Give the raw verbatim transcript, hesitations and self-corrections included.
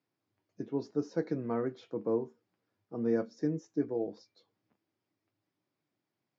It was the second marriage for both, and they have since divorced.